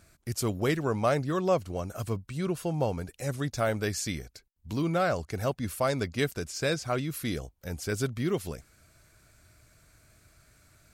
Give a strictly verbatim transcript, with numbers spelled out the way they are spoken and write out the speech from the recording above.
It's a way to remind your loved one of a beautiful moment every time they see it. Blue Nile can help you find the gift that says how you feel and says it beautifully.